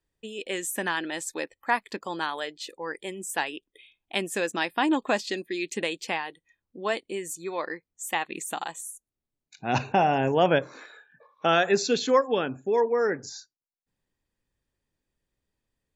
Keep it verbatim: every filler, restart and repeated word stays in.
is synonymous with practical knowledge or insight. And so as my final question for you today, Chad, what is your savvy sauce? I love it. Uh, it's a short one, four words.